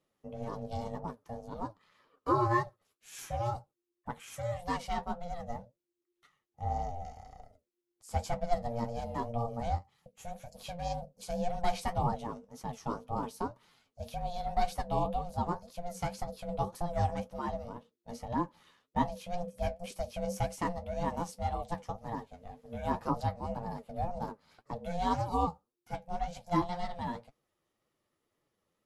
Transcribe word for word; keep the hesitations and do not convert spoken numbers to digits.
Bilmiyorum genele baktığın zaman. Ama ben şunu, bak şu yüzden şey yapabilirdim. Ee, seçebilirdim yani yeniden doğmayı. Çünkü iki bin yirmi beşte doğacağım. Mesela şu an doğarsam. iki bin yirmi beşte doğduğum zaman iki bin seksen iki bin doksan görme ihtimalim var. Mesela ben iki bin yetmişte iki bin seksende dünya nasıl bir yer olacak çok merak ediyorum. Dünya kalacak mı onu da merak ediyorum da. Yani dünyanın o teknolojik ilerlemeleri merak ediyorum.